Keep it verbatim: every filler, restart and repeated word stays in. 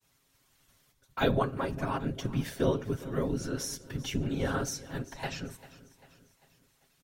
I want my garden to be filled with roses, petunias, and passion.